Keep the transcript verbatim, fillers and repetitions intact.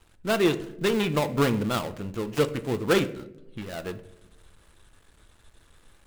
That is, they need not bring them out until just before the races, he added.